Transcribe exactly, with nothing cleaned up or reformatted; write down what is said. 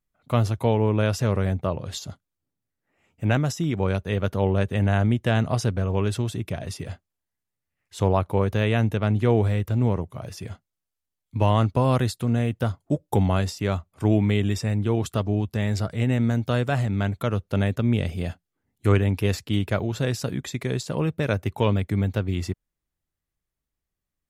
kansakouluilla ja seurojen taloissa. Ja nämä siivoojat eivät olleet enää mitään asevelvollisuusikäisiä, solakoita ja jäntevän jouheita nuorukaisia, vaan paaristuneita, ukkomaisia, ruumiilliseen joustavuuteensa enemmän tai vähemmän kadottaneita miehiä, joiden keski-ikä useissa yksiköissä oli peräti kolmekymmentäviisi.